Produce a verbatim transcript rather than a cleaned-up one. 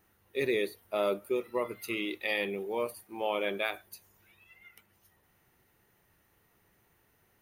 It is a good property and worth more than that.